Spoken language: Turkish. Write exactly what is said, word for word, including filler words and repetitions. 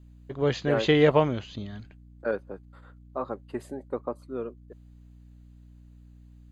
Tek başına yani, bir şey yapamıyorsun yani. Evet evet. Kanka kesinlikle katılıyorum.